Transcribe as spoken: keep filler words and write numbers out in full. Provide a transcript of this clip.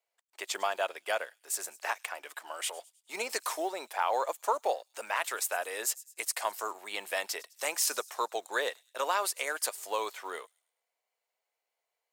Get your mind out of the gutter. This isn't that kind of commercial. You need the cooling power of Purple. The mattress, that is. Its comfort reinvented, thanks to the Purple Grid. It allows air to flow through.